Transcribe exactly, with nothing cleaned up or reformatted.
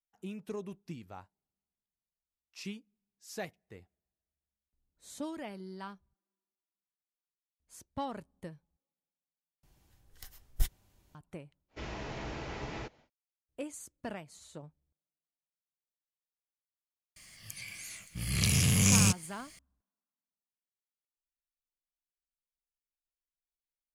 introduttiva. C sette. Sorella. Sport. Ate. Espresso. Casa.